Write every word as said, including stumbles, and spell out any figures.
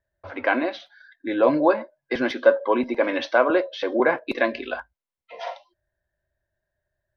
africanes, Lilongwe és una ciutat políticament estable, segura i tranquil·la.